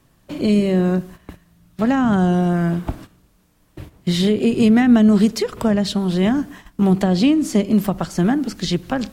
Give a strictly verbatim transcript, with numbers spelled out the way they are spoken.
Et euh, voilà. Euh, j'ai, et même ma nourriture, quoi, elle a changé. Hein. Mon tagine, c'est une fois par semaine parce que j'ai pas le